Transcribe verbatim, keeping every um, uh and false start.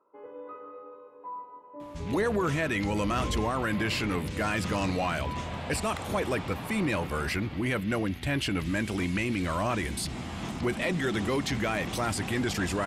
Where we're heading will amount to our rendition of Guys Gone Wild. It's not quite like the female version. We have no intention of mentally maiming our audience. With Edgar, the go-to guy at Classic Industries